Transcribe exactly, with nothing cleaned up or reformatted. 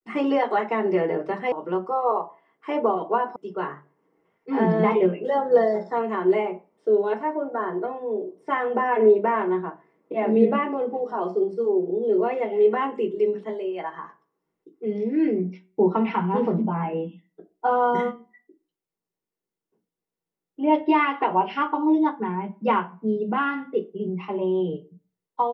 ให้เลือกแล้วกัน เดี๋ยว เดี๋ยวจะให้ ตอบ แล้วก็ให้บอกว่า ดีกว่า อืม เอ่อ ได้เลย เริ่มเลยคำถามแรก สมมุติว่าถ้าคุณบ้านต้องสร้างบ้าน มีบ้านน่ะค่ะ อยาอก ือฮมีึ บ้านบนภูเขาสูง ๆ หรือว่าอยากมีบ้านติดริมทะเลล่ะคะ? อืม โอ้โฮ คำถามน่าสนใจ เอ่อ เลือกยาก แต่ว่าถ้าต้องเลือกนะ อยากมีบ้านติดริมทะเล เพราะ